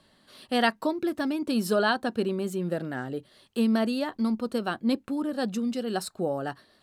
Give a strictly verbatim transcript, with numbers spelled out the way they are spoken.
Era completamente isolata per i mesi invernali e Maria non poteva neppure raggiungere la scuola,